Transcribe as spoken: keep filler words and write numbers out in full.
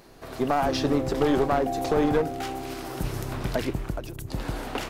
You might actually need to move them out to clean them. I just